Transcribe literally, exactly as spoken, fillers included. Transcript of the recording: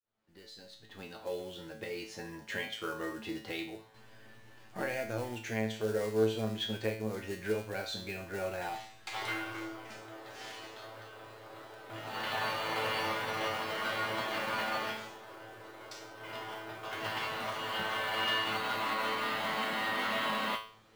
Distance between the holes in the base and transfer them over to the table. I already have the holes transferred over, so I'm just going to take them over to the drill press and get them drilled out.